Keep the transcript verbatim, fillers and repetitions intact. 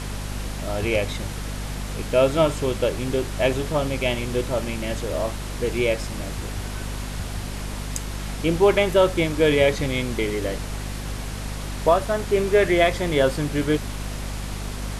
uh, reaction. It does not show the exothermic and endothermic nature of the reaction as well. Importance of chemical reaction in daily life. First one, chemical reaction helps in preparation